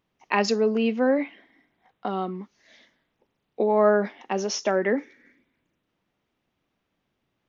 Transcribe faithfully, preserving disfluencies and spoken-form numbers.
as a reliever um, or as a starter.